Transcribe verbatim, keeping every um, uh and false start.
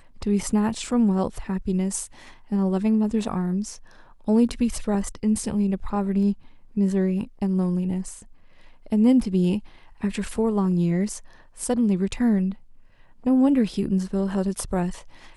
to be snatched from wealth, happiness, and a loving mother's arms, only to be thrust instantly into poverty, misery, and loneliness, and then to be, after four long years, suddenly returned. No wonder Houghtonsville held its breath